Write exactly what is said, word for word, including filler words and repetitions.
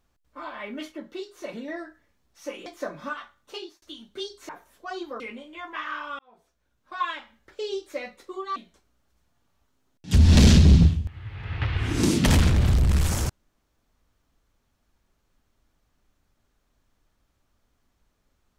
Hi, Mister Pizza here. Say it's some hot, tasty pizza flavor in your mouth. Hot pizza tonight.